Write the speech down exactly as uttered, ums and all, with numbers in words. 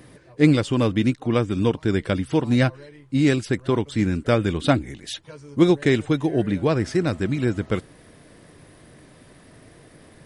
en las zonas vinícolas del norte de California y el sector occidental de Los Ángeles, luego que el fuego obligó a decenas de miles de personas